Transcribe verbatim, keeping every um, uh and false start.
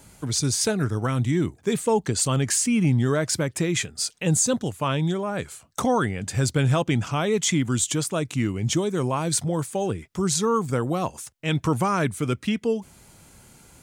Services centered around you. They focus on exceeding your expectations and simplifying your life. Corient has been helping high achievers just like you enjoy their lives more fully, preserve their wealth, and provide for the people